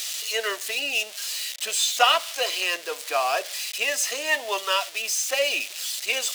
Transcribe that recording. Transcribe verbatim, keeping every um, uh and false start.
intervene to stop the hand of God, his hand will not be saved. His